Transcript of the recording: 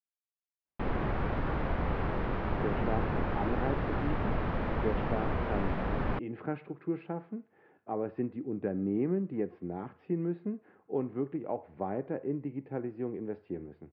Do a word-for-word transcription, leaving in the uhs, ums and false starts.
Der Staat kann Anreize bieten, der Staat kann Infrastruktur schaffen, aber es sind die Unternehmen, die jetzt nachziehen müssen und wirklich auch weiter in Digitalisierung investieren müssen.